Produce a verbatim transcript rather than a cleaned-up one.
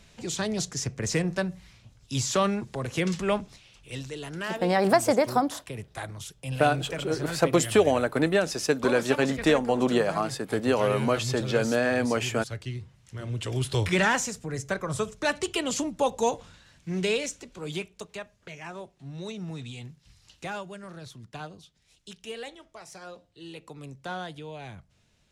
años que se presentan y son, por ejemplo, el de la nave. Il va céder Trump. Enfin, sa posture, on la connaît bien, c'est celle de la virilité en bandoulière, hein, c'est-à-dire euh, moi je cède jamais, moi je suis un... Me da mucho gusto. Gracias por estar con nosotros. Platíquenos un poco de este proyecto que ha pegado muy, muy bien, que ha dado buenos resultados y que el año pasado le comentaba yo a